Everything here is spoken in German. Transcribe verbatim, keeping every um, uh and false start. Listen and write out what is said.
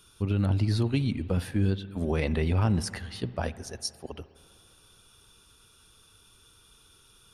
wurde nach Lixouri überführt, wo er in der Johanneskirche beigesetzt wurde.